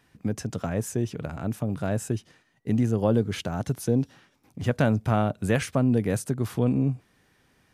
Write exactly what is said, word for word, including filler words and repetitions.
Mitte dreißig oder Anfang dreißig in diese Rolle gestartet sind. Ich habe da ein paar sehr spannende Gäste gefunden.